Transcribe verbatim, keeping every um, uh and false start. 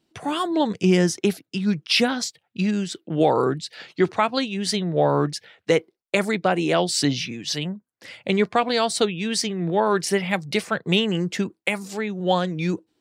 problem is if you just use words, you're probably using words that everybody else is using, and you're probably also using words that have different meaning to everyone you